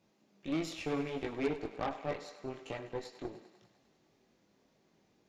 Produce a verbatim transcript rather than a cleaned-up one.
Please show me the way to Pathlight School Campus two.